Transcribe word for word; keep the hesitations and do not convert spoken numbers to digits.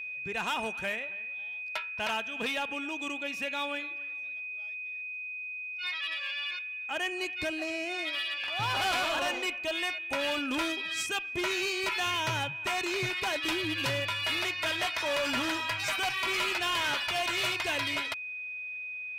बिरहा होखे तराजू भैया बुल्लू गुरु कैसे गाँव अरे निकले अरे निकले कोल्हू सबीना तेरी गली में निकले कोल्हू सबीना तेरी गली